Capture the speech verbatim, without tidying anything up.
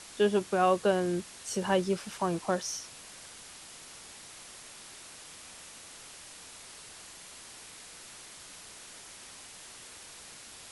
就是不要跟其他衣服放一块洗。